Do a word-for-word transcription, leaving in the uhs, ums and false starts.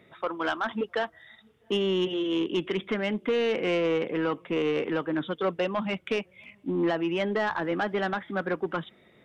fórmula mágica y, y tristemente eh, lo que lo que nosotros vemos es que la vivienda, además de la máxima preocupación